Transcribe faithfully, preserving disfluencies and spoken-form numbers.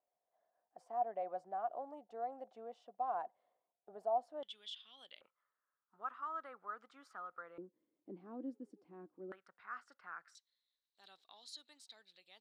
A Saturday was not only during the Jewish Shabbat, it was also a Jewish holiday. What holiday were the Jews celebrating, and how does this attack relate to past attacks that have also been started against